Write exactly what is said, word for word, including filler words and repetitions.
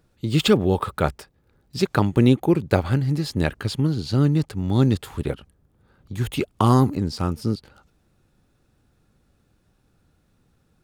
یہ چھےٚ ووکھٕ کتھ ز کمپنی کوٚر دوہن ہٕنٛدس نرخس منٛز زٲنتھ مٲنتھ ہُرٮ۪ر یُتھ یہ عام انسان سٕنٛز